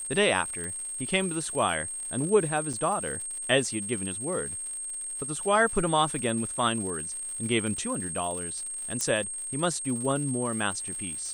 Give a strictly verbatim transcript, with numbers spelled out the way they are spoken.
The day after, he came to the squire, and would have his daughter, as he had given his word. But the squire put him off again with fine words, and gave him two hundred dollars, and said he must do one more masterpiece.